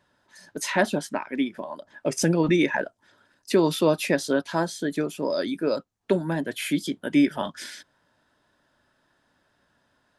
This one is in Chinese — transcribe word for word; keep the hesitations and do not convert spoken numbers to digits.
猜出来是哪个地方的，呃，真够厉害的。就是说，确实它是就是说一个动漫的取景的地方。